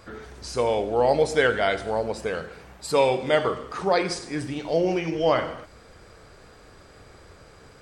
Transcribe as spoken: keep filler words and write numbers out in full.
So we're almost there, guys. We're almost there. So remember, Christ is the only one